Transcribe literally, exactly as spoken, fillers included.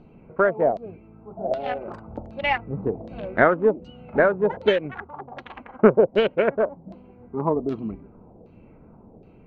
Fresh out. Get out. That was just, that was just spitting. Hold it there for me.